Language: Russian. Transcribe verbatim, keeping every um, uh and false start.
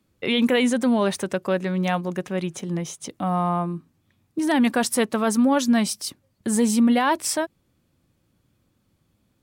Я никогда не задумывалась, что такое для меня благотворительность. Не знаю, мне кажется, это возможность заземляться,